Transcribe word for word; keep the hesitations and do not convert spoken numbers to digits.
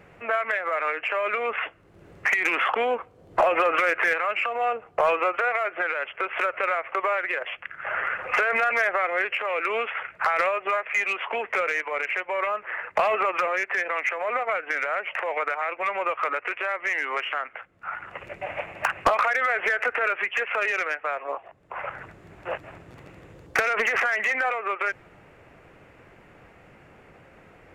در محورهای چالوس، پیروزکوه، آزادراه تهران شمال، آزادراه غزنی رشت به صورت رفت و برگشت. ضمن محورهای چالوس، هراز و فیروزکوه دارای بارش باران و آزادراه‌های تهران شمال و غزنی رشت فاقد هر گونه مداخلت جوی می باشند. آخرین وضعیت ترافیکی سایر محورها. ترافیک سنگین در آزادراه